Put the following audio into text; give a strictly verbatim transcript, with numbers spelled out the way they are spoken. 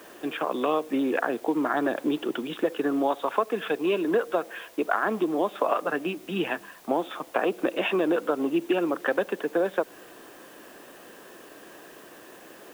ان شاء الله هيكون معانا مية اتوبيس، لكن المواصفات الفنيه اللي نقدر يبقى عندي مواصفه اقدر اجيب بيها مواصفه بتاعتنا احنا نقدر نجيب بيها المركبات تتناسب